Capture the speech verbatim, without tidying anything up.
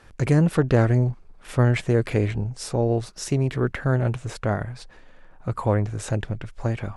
Again, for doubting, furnish the occasion, souls seeming to return unto the stars, according to the sentiment of Plato.